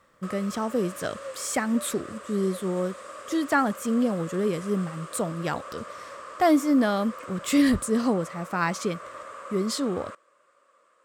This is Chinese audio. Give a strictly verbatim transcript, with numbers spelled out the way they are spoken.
跟消费者相处，就是说就是这样的经验，我觉得也是蛮重要的。但是呢，我去了之后我才发现，原是我